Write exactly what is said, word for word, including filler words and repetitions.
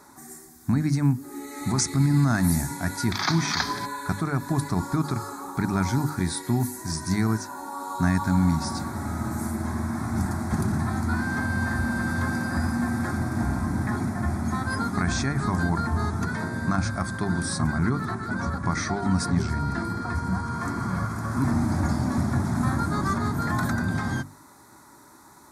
Мы видим воспоминания о тех кущах, которые апостол Петр предложил Христу сделать на этом месте. Прощай, Фавор, наш автобус-самолет пошел на снижение.